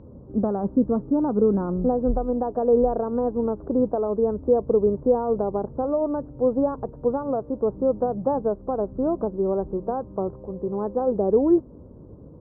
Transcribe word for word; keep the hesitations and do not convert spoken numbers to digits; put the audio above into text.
De la situació a la Bruna. L'Ajuntament de Calella ha remès un escrit a l'Audiència Provincial de Barcelona exposant la situació de desesperació que es viu a la ciutat pels continuats aldarulls